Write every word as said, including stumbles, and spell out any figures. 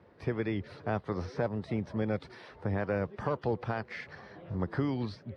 activity after the seventeenth minute. They had a purple patch. McCool's